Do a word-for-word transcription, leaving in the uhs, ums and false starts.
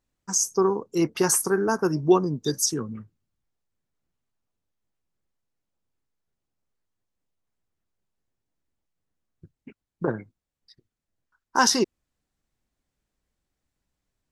Nastro e piastrellata di buone intenzioni. Bene. Ah sì,